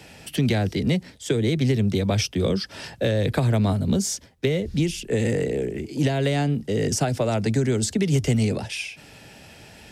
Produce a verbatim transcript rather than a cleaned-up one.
üstün geldiğini söyleyebilirim diye başlıyor e, kahramanımız ve bir e, ilerleyen e, sayfalarda görüyoruz ki bir yeteneği var.